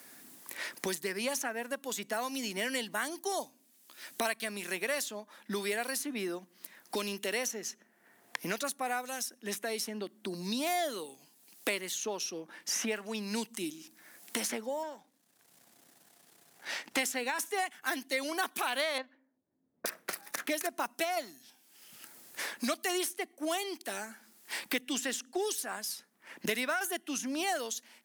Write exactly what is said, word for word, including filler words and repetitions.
Pues debías haber depositado mi dinero en el banco para que a mi regreso lo hubiera recibido con intereses. En otras palabras, le está diciendo: tu miedo, perezoso, siervo inútil, te cegó. Te cegaste ante una pared que es de papel. No te diste cuenta que tus excusas, derivadas de tus miedos,